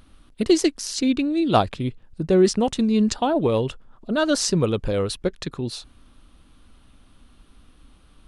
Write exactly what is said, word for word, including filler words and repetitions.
It is exceedingly likely that there is not in the entire world another similar pair of spectacles.